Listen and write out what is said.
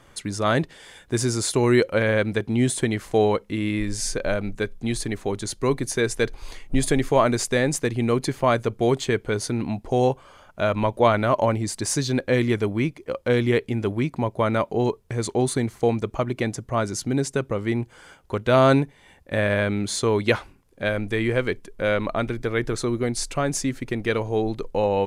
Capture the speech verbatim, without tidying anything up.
resigned. This is a story um, that News twenty-four is um, that News twenty-four just broke. It says that News twenty-four understands that he notified the board chairperson Mpho uh, Makwana on his decision earlier the week. Earlier in the week, Makwana o- has also informed the Public Enterprises Minister Pravin Gordhan. Um, so yeah, um, there you have it. Um, under the director. So we're going to try and see if we can get a hold of